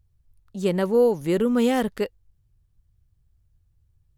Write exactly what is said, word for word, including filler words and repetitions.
என்னவோ வெறுமையா இருக்கு.